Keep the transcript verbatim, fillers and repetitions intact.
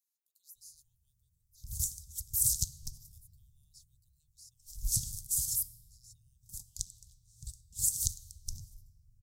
because this is what my brother did last week, and he was saying,